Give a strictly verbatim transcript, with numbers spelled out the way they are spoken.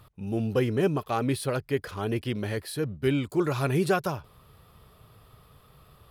ممبئی میں مقامی سڑک کے کھانے کی مہک سے بالکل رہا نہیں جاتا۔